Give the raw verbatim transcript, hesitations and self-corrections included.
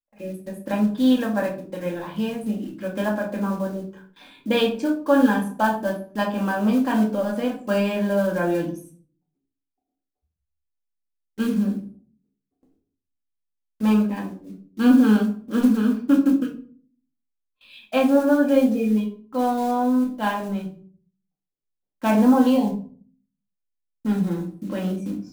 que estés tranquilo, para que te relajes y creo que es la parte más bonita. De hecho, con las pastas, la que más me encantó hacer fue los raviolis. Ujú, me encanta. Ujú, ujú. Esos los rellené con carne, carne molida. Ujú, buenísimos.